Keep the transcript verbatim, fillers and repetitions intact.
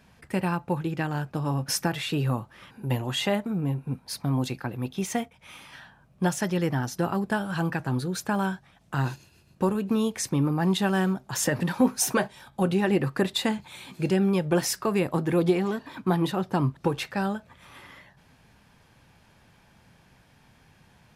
která pohlídala toho staršího Miloše, my jsme mu říkali Mikísek. Nasadili nás do auta, Hanka tam zůstala a porodník s mým manželem a se mnou jsme odjeli do Krče, kde mě bleskově odrodil, manžel tam počkal.